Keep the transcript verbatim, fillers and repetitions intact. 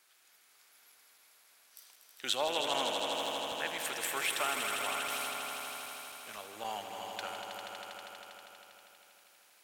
He was all alone, maybe for the first time in her life, in a long, long time.